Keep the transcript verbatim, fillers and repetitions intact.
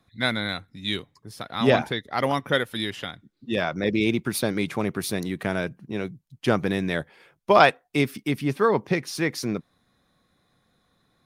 No, no, no. You. I don't yeah. want to take. I don't want credit for your shine. Yeah, maybe eighty percent me, twenty percent you, kind of, you know, jumping in there. But if if you throw a pick six in the